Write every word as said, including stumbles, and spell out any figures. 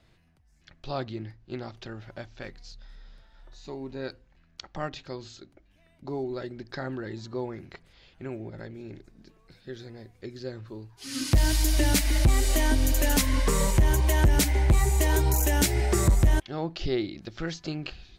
plugin in After Effects. So the particles go like the camera is going, you know what I mean. Here's an example. Okay, the first thing